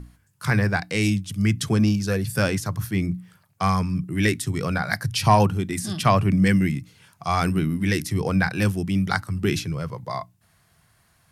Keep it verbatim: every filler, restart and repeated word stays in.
kind of that age, mid-twenties, early thirties type of thing, um, relate to it on that, like a childhood. It's mm. a childhood memory uh, and we relate to it on that level, being black and British and whatever. But